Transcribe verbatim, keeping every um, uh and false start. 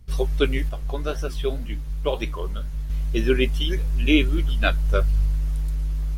être obtenu par condensation du chlordécone et de l'éthyllévulinate.